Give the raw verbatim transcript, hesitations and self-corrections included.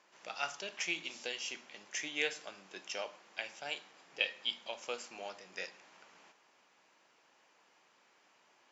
But after three internship and three years on the job, I find that it offers more than that.